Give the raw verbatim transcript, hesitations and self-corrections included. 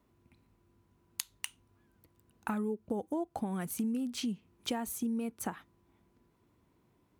Àròpọ̀ ọ̀kan àti méjì já sí mẹ́ta.